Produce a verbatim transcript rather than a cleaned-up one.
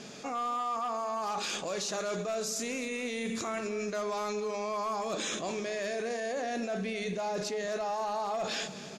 ओ शरबसी खंड वांगू ओ मेरे नबी दा चेहरा